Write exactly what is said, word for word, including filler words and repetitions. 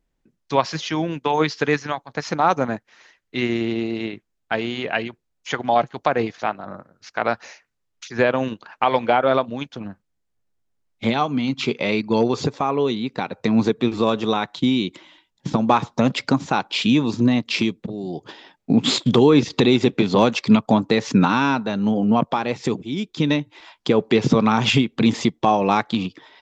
tu assiste um, dois, três e não acontece nada, né? E aí, aí chegou uma hora que eu parei. Falei, ah, não, os caras fizeram, alongaram ela muito, né? Realmente é igual você falou aí, cara. Tem uns episódios lá que são bastante cansativos, né? Tipo, uns dois, três episódios que não acontece nada, não, não aparece o Rick, né? Que é o personagem principal lá que